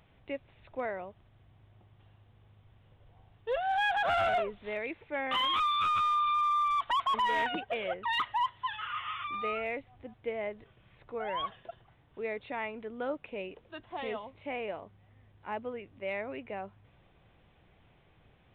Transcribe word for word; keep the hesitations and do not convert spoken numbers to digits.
stiff squirrel. He's very firm. And there he is. There's the dead squirrel. We are trying to locate the tail. his tail. I believe, there we go.